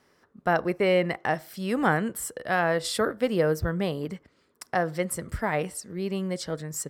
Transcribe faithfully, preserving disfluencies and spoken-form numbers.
But within a few months, uh, short videos were made of Vincent Price reading the children's